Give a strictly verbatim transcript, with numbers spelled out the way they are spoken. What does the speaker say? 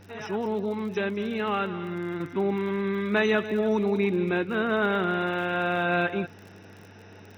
يحشرهم جميعا ثم يقول للملائكة